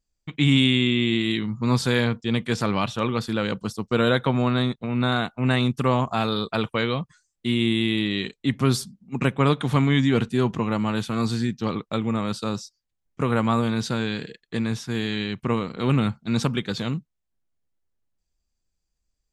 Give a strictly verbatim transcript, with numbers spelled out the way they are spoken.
Y no sé, tiene que salvarse o algo así le había puesto, pero era como una, una, una intro al, al juego y, y pues recuerdo que fue muy divertido programar eso. No sé si tú al- alguna vez has programado en esa, en ese, pro- bueno, en esa aplicación.